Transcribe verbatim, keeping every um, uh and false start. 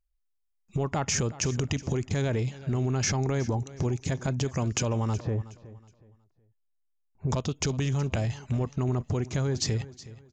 মোট আটশো চোদ্দটি পরীক্ষাগারে নমুনা সংগ্রহ এবং পরীক্ষা কার্যক্রম চলমান আছে। গত চব্বিশ ঘন্টায় মোট নমুনা পরীক্ষা হয়েছে